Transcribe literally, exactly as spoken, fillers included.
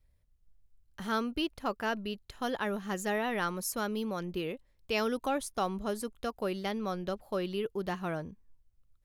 হাম্পিত থকা বিট্ঠল আৰু হাজাৰা ৰামস্বামী মন্দিৰ তেওঁলোকৰ স্তম্ভযুক্ত কল্যাণ মণ্ডপ শৈলীৰ উদাহৰণ।